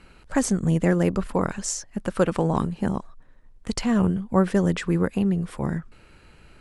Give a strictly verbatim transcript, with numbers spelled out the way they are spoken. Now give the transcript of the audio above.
Presently there lay before us, at the foot of a long hill, the town or village we were aiming for.